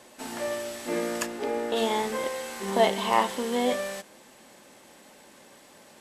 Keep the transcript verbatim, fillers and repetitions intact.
and put half of it